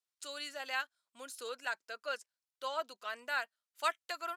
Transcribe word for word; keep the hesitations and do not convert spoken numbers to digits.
चोरी जाल्या म्हूण सोद लागतकच तो दुकानदार फट्ट करून